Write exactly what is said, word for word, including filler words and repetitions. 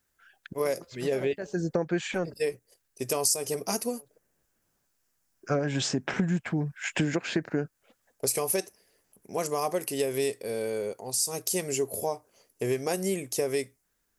Ouais, Parce mais il que y moi, la avait. classe, elles étaient un peu chiantes. T'étais t'étais en cinquième A, toi? Euh, je sais plus du tout. Je te jure, je sais plus. Parce qu'en fait, moi, je me rappelle qu'il y avait euh, en cinquième, je crois, il y avait Manil qui avait